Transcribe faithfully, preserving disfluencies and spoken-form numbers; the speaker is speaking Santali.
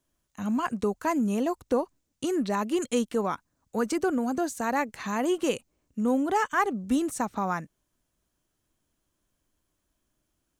ᱟᱢᱟᱜ ᱫᱳᱠᱟᱱ ᱧᱮᱞ ᱚᱠᱛᱚ ᱤᱧ ᱨᱟᱹᱜᱤᱧ ᱟᱹᱭᱠᱟᱹᱣᱟ ᱚᱡᱮᱫᱚ ᱱᱚᱶᱟ ᱫᱚ ᱥᱟᱨᱟ ᱜᱷᱟᱹᱲᱤ ᱜᱮ ᱱᱳᱝᱨᱟ ᱟᱨ ᱵᱤᱱᱼᱥᱟᱯᱷᱟᱣᱟᱱ ᱾